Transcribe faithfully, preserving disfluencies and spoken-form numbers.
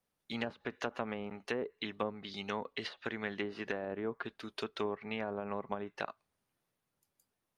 Inaspettatamente, il bambino esprime il desiderio che tutto torni alla normalità.